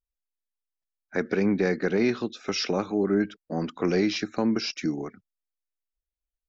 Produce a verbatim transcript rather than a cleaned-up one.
Hy bringt dêr geregeld ferslach oer út oan it Kolleezje fan Bestjoer.